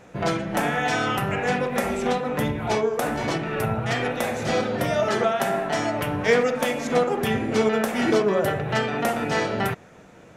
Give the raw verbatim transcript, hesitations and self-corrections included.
And everything's gonna be alright. Everything's gonna be alright. Everything's gonna be, gonna be alright.